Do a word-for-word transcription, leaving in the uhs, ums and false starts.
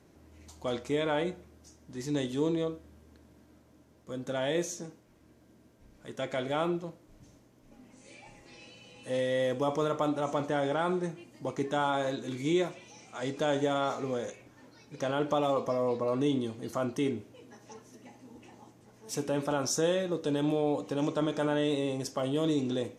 Cualquiera ahí. Disney Junior. Pues entra ese. Ahí está cargando. Eh, voy a poner la pantalla grande. Voy a quitar el, el guía. Ahí está ya el canal para, para, para los niños, infantil. Se está en francés. Lo tenemos, tenemos también canal en, en español e inglés.